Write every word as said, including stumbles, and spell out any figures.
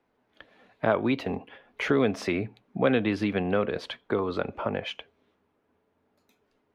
At Wheaton, truancy, when it is even noticed, goes unpunished.